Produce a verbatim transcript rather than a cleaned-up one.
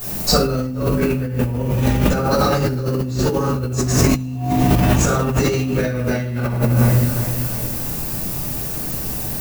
sa down payment mo. Dapat ang ito doon is two hundred sixty something, pero dahil na ako